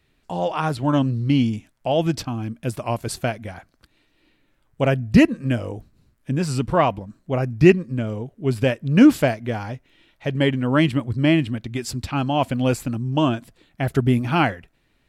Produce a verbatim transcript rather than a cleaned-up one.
all eyes weren't on me all the time as the office fat guy. What I didn't know, and this is a problem, what I didn't know was that new fat guy had made an arrangement with management to get some time off in less than a month after being hired.